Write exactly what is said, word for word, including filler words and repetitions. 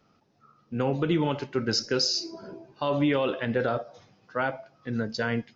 Nobody wanted to discuss how we all ended up trapped in a giant